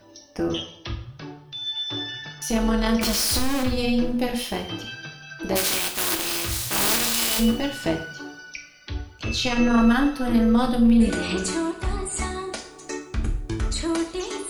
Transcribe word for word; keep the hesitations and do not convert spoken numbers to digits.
Tu. Siamo neanche soli e imperfetti, dai creatori imperfetti, che ci hanno amato nel modo migliore.